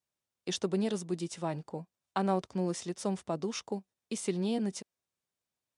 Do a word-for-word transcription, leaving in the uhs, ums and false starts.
И чтобы не разбудить Ваньку, она уткнулась лицом в подушку и сильнее натянула